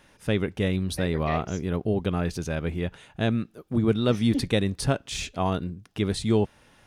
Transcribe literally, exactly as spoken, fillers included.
Favourite games, there Favorite you are, games. You know, organised as ever here. Um, we would love you to get in touch and give us your